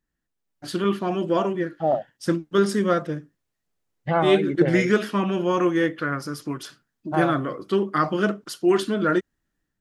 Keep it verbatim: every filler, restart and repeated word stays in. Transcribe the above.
Natural form of war हो गया। हाँ सिंपल सी बात है, हाँ हाँ, ये एक तो है ही। लीगल फॉर्म ऑफ वॉर हो गया एक तरह से स्पोर्ट्स, है ना। हाँ तो आप अगर स्पोर्ट्स में लड़े